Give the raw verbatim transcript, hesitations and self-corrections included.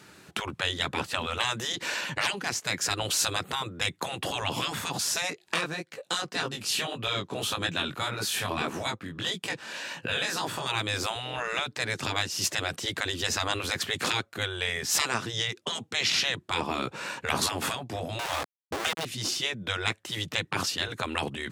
tout le pays à partir de lundi. Jean Castex annonce ce matin des contrôles renforcés avec interdiction de consommer de l'alcool sur la voie publique. Les enfants à la maison, le télétravail systématique. Olivier Samin nous expliquera que les salariés empêchés par euh, leurs enfants pourront bénéficier de l'activité partielle comme lors du